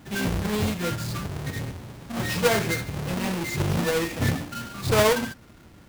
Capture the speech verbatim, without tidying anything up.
he agreed it's a treasure in any situation. So